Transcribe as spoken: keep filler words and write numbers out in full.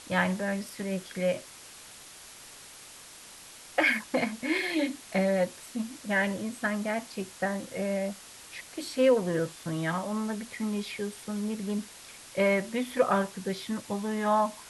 Yani böyle sürekli evet, yani insan gerçekten e, çünkü şey oluyorsun ya, onunla bütünleşiyorsun, ne bileyim, e, bir sürü arkadaşın oluyor.